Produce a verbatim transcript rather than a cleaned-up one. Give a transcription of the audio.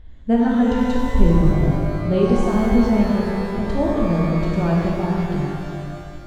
Then the hunter took pity on her, laid aside his arrow, and told the miller to drive the fire.